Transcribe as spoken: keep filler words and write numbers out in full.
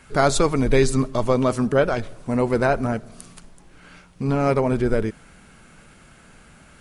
Passover and the days of unleavened bread, I went over that and I, no, I don't want to do that either.